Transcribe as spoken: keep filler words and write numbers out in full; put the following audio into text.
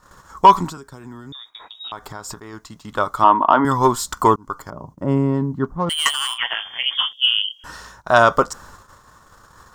Welcome to the Cutting Room podcast of A O T G dot com. I'm your host, Gordon Burkell, and you're probably... Uh, but